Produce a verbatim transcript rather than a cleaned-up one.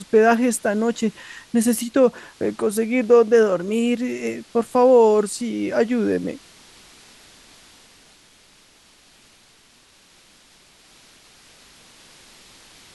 hospedaje esta noche. Necesito eh, conseguir dónde dormir. Eh, por favor, sí, ayúdeme.